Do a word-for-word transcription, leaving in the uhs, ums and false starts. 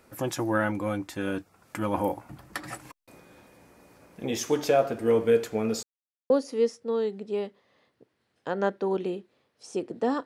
reference of where I'm going to drill a hole. And you switch out the drill bit to one that's... С весной, где Анатолий всегда